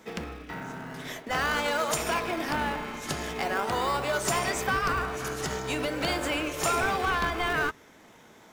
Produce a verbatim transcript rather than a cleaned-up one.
Now you're fucking hurt, and I hope you're satisfied. You've been busy for a while now.